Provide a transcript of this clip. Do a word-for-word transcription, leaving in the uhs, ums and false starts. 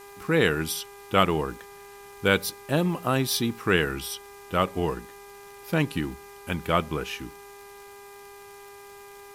prayers dot org. That's M I C prayers dot org. Thank you, and God bless you.